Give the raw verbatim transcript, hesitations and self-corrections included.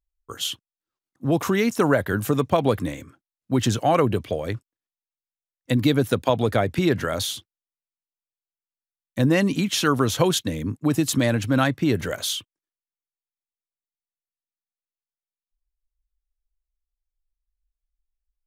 We'll create the record for the public name, which is auto-deploy, and give it the public I P address, and then each server's host name with its management I P address.